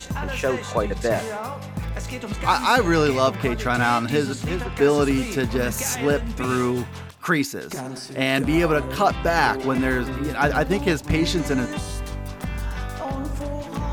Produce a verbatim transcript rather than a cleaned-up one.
it showed quite a bit. I, I really love Kaytron Allen, his his ability to just slip through creases and be able to cut back when there's. I, I think his patience and his